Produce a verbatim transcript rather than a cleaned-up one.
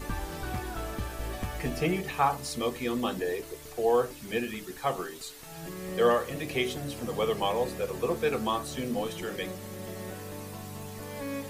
Continued hot and smoky on Monday with poor humidity recoveries. There are indications from the weather models that a little bit of monsoon moisture may